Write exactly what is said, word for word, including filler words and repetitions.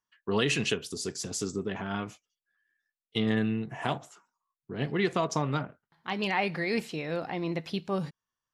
relationships, the successes that they have in health, right? What are your thoughts on that? I mean, I agree with you. I mean, the people